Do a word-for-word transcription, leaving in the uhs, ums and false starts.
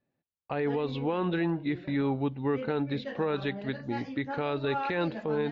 I was wondering if you would work on this project with me, because I can't find